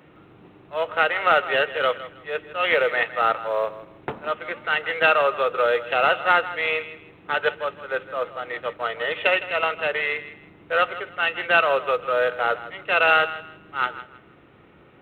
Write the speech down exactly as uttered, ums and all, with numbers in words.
آخرین وضعیت ترافیکی سایر محورها. ترافیک سنگین در آزادراه کرج قزوین، حد فاصله ساسانی تا پایینه شهید کلانتری. ترافیک سنگین در آزادراه قزوین کرج